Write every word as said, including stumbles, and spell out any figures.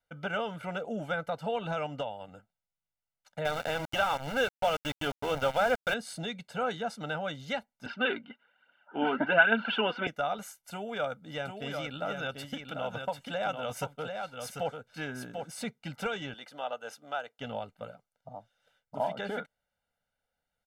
beröm från ett oväntat håll häromdagen. En, en granne bara dyker upp och undrar, vad är det för en snygg tröja som den har, jättesnygg. Och det här är en person som inte alls, tror jag, egentligen tror jag, gillar egentligen den här typen av, av kläder. Av, alltså, av kläder alltså, sport, sport, cykeltröjor, liksom alla dess märken och allt vad det är. Ja. Då fick ja, jag,